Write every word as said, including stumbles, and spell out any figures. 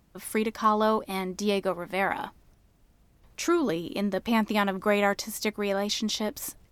Frida Kahlo and Diego Rivera. Truly, in the pantheon of great artistic relationships,